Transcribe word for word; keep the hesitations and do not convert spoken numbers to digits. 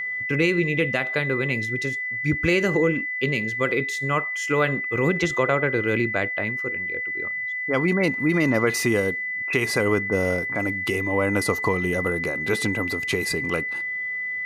Today we needed that kind of innings, which is you play the whole innings, but it's not slow. And Rohit just got out at a really bad time for India, to be honest. Yeah, we may we may never see a chaser with the kind of game awareness of Kohli ever again, just in terms of chasing. Like